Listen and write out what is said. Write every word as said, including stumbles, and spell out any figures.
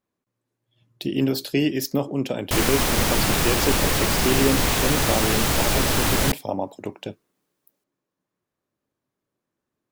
Die Industrie ist noch unterentwickelt und konzentriert sich auf Textilien, Chemikalien, Nahrungsmittel und Pharmaprodukte.